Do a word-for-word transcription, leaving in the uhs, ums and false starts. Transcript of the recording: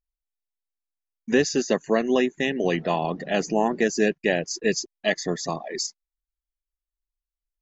This is a friendly family dog as long as it gets its exercise.